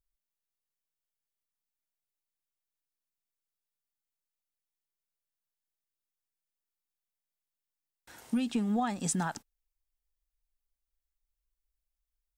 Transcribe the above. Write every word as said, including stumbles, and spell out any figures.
Region one is not